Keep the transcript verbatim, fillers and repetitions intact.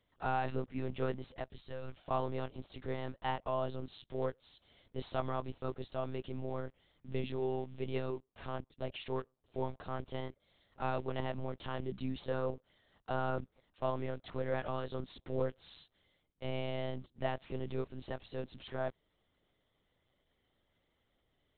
Uh, I hope you enjoyed this episode. Follow me on Instagram at AllEyesOnSports. This summer I'll be focused on making more visual video, con like short-form content uh, when I have more time to do so. Uh, follow me on Twitter at AllEyesOnSports. And that's going to do it for this episode. Subscribe.